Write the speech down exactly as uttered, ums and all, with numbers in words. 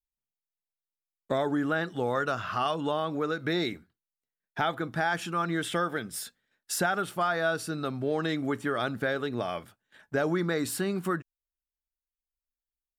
Oh, relent, Lord, how long will it be? Have compassion on your servants. Satisfy us in the morning with your unfailing love, that we may sing for